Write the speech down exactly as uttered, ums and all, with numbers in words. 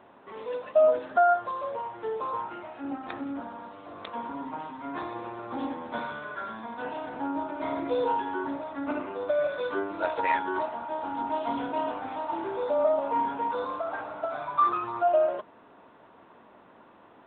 Left hand.